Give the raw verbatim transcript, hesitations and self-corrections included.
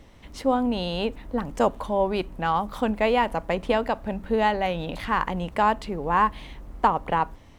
ช่วงนี้หลังจบโควิดเนาะคนก็อยากจะไปเที่ยวกับเพื่อนๆอะไรอย่างนี้ค่ะอันนี้ก็ถือว่าตอบรับ